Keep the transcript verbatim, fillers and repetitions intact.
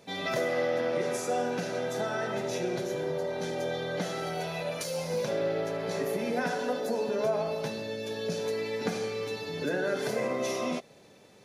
It's only tiny children. If he hadn't pulled her off, then I think she